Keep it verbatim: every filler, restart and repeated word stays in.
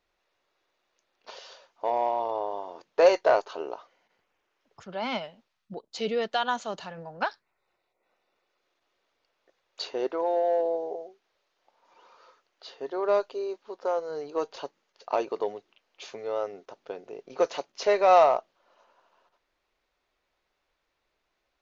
어, 때에 따라 달라. 그래? 뭐, 재료에 따라서 다른 건가? 재료, 재료라기보다는 이거 자, 아, 이거 너무 중요한 답변인데. 이거 자체가